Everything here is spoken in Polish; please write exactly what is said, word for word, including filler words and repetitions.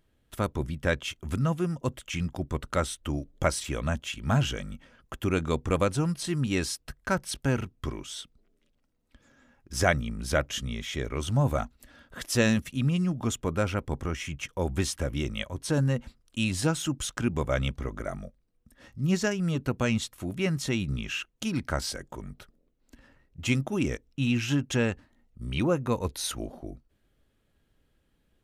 Państwa powitać w nowym odcinku podcastu Pasjonaci Marzeń, którego prowadzącym jest Kacper Prus. Zanim zacznie się rozmowa, chcę w imieniu gospodarza poprosić o wystawienie oceny i zasubskrybowanie programu. Nie zajmie to Państwu więcej niż kilka sekund. Dziękuję i życzę miłego odsłuchu.